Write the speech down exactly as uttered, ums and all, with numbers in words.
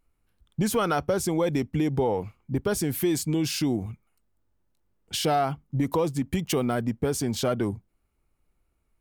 This one na person wey dey play ball. The person face no show sha because the picture na the person shadow.